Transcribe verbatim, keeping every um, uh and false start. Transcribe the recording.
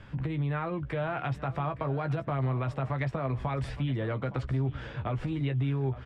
criminal que estafava per WhatsApp amb l'estafa aquesta del fals fill, allò que t'escriu el fill i et diu